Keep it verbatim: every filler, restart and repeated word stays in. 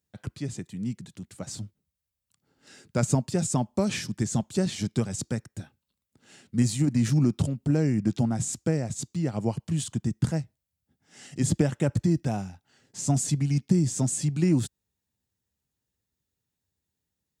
Chaque pièce est unique de toute façon. T'as cent pièces en poche ou tes cent pièces, je te respecte. Mes yeux déjouent le trompe-l'œil de ton aspect, aspirent à voir plus que tes traits. Espère capter ta sensibilité, sensiblée au